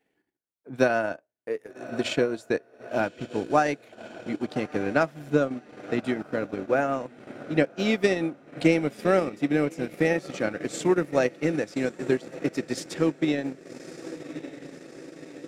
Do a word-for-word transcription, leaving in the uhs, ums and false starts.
the uh, the shows that uh, people like. We, we can't get enough of them. They do incredibly well. You know, even Game of Thrones, even though it's in the fantasy genre, it's sort of like in this. You know, there's it's a dystopian